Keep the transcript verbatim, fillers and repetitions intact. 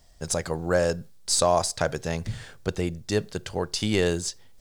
It's like a red sauce type of thing, but they dip the tortillas